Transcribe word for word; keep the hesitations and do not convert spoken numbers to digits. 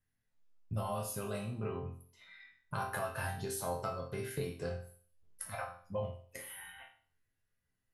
Nossa, eu lembro. Aquela carne de sol tava perfeita. Era muito bom.